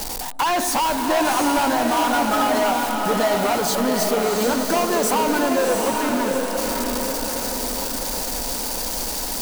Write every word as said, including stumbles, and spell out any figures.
ऐसा दिन अल्लाह ने माना बनाया जिसे गल सुनी सुनी अक्कों के सामने मेरे पुत्र ने